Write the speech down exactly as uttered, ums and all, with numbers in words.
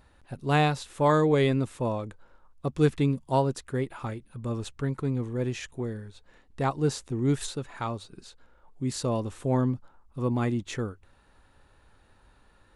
At last, far away in the fog, uplifting all its great height above a sprinkling of reddish squares, doubtless the roofs of houses, we saw the form of a mighty church.